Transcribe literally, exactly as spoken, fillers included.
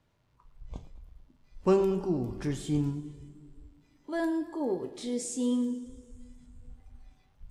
温故知新，温故知新。